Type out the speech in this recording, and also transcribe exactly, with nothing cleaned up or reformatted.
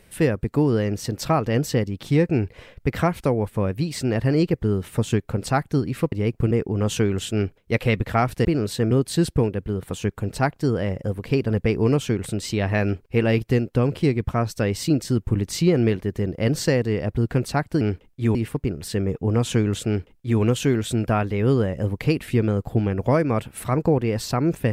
Færd begået af en centralt ansat i kirken, bekræfter over for avisen, at han ikke er blevet forsøgt kontaktet i forbindelse ikke på undersøgelsen. Jeg kan bekræfte, at i forbindelse med noget tidspunkt er blevet forsøgt kontaktet af advokaterne bag undersøgelsen, siger han. Heller ikke den domkirkepræst, der i sin tid politianmeldte den ansatte, er blevet kontaktet i forbindelse med undersøgelsen. I undersøgelsen, der er lavet af advokatfirmaet Kromann Reumert, fremgår det af sammenfatning